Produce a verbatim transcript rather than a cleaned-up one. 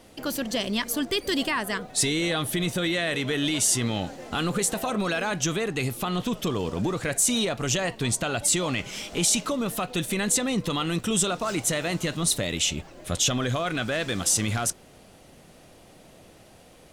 Sorgenia, sul tetto di casa. Sì, han finito ieri, bellissimo. Hanno questa formula raggio verde che fanno tutto loro. Burocrazia, progetto, installazione. E siccome ho fatto il finanziamento, mi hanno incluso la polizza eventi atmosferici. Facciamo le corna, bebe, ma se mi casca...